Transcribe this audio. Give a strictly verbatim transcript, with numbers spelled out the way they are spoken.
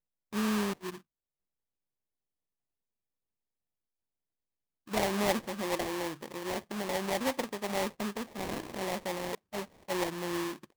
Mm, de almuerzo generalmente. Es más como el almuerzo porque como es tan pesado, a la cena pues sería muy